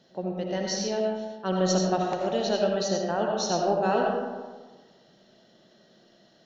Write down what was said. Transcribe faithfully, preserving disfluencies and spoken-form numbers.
competència amb les abafadores, aromes de talc, sabó gal,